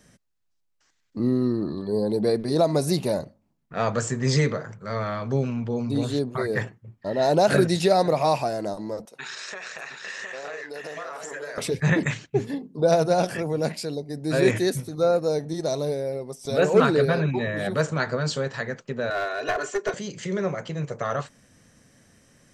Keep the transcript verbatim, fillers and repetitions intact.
امم يعني بي- بيلعب مزيكا يعني. اه بس دي جي بقى، لا بوم بوم دي بوم جي بلاير. حاجة. انا انا اخري دي جي عمرو حاحه يعني عامه. فاهم؟ ده ده ده مع اخره في السلامة. الاكشن. ده ده اخره في الاكشن، لكن دي جي ايوه. تيست ده ده جديد عليا، بس يعني بسمع قول لي كمان يعني ممكن ان نشوف. بسمع كمان شوية حاجات كده. لا بس انت في في منهم اكيد انت تعرف.